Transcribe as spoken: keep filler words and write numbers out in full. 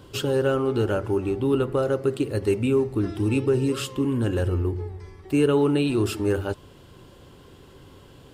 شاعرانو د راټولېدو لپاره پکې ادبي او کلتوري بهیر شتون نه لرلو. تېره اونۍ یو شمېر